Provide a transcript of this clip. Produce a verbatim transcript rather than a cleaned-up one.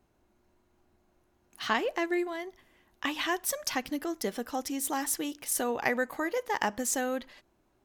Hi everyone! I had some technical difficulties last week, so I recorded the episode